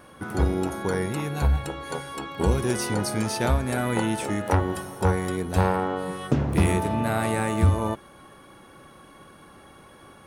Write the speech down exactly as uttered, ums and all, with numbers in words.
不回来，我的青春小鸟一去不回来，别的那呀有